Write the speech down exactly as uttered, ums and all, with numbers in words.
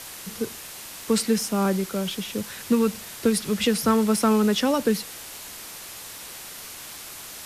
После садика аж еще. Ну вот, то есть вообще с самого-самого начала, то есть